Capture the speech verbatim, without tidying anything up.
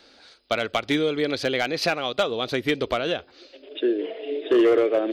para el partido del viernes en Leganés se han agotado, van seiscientos para allá. Sí, sí, yo creo que cada